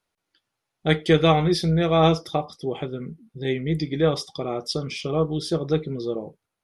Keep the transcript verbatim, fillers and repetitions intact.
Akka daɣen i s-nniɣ ahat txaqeḍ weḥd-m, daymi i d-gliɣ s tqerɛet am ccrab usiɣ-d ad kem-ẓreɣ.